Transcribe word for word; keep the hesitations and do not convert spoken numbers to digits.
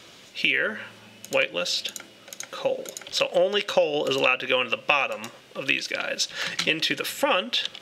here, whitelist, coal. So only coal is allowed to go into the bottom of these guys. Into the front,